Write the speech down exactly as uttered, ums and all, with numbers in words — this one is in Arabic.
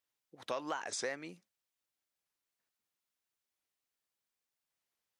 وطلع اسامي